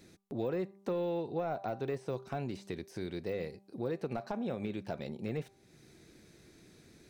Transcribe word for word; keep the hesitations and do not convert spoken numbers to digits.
ウォレットはアドレスを管理しているツールで、ウォレットの中身を見るために エヌエフティー